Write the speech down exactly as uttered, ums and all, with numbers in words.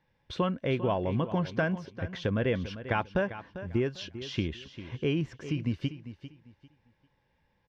Y é igual a uma constante a que chamaremos K vezes X. É isso que significa